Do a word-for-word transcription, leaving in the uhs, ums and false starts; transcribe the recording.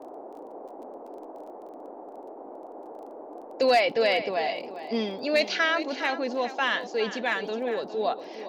对对对，嗯，因为他不太会做饭，所以基本上都是我做。